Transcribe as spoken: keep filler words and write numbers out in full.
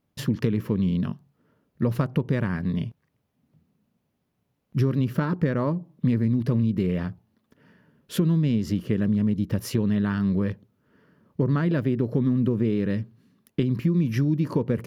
sul telefonino. L'ho fatto per anni. Giorni fa, però, mi è venuta un'idea. Sono mesi che la mia meditazione langue. Ormai la vedo come un dovere e in più mi giudico perché